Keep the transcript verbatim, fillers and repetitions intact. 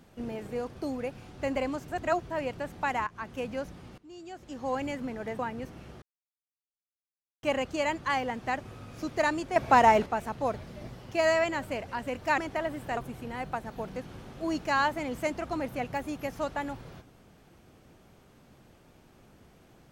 el mes de octubre tendremos reuniones abiertas para aquellos niños y jóvenes menores de años que requieran adelantar su trámite para el pasaporte. ¿Qué deben hacer? Acercarse a las estaciones de la oficina de pasaportes ubicadas en el Centro Comercial Cacique Sótano